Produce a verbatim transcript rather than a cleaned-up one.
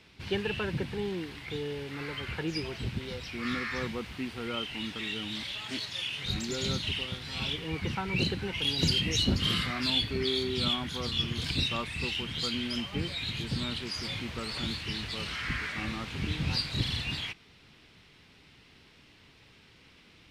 केंद्र पर कितनी मतलब खरीदी हो चुकी है? केंद्र पर बत्तीस हज़ार कुंटल गेहूँ खरीदा जा चुका है। किसानों के कितने पंजीयन हुए थे? किसानों के यहाँ पर सात सौ कुछ पंजीयन थे, जिसमें से फिफ्टी परसेंट से ऊपर किसान आ चुके हैं।